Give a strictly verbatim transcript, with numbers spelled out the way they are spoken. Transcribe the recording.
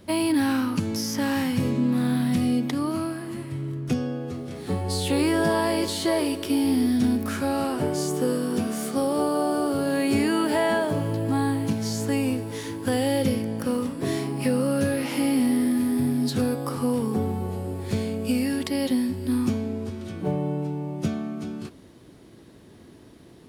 Rain outside my door, streetlight shaking across the floor. You held my sleep, let it go. Your hands were cold, you didn't know.